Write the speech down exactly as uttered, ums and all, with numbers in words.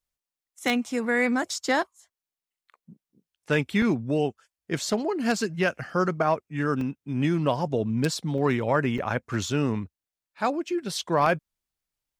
Thank you very much, Jeff. Thank you. Well, if someone hasn't yet heard about your n- new novel, Miss Moriarty, I presume, how would you describe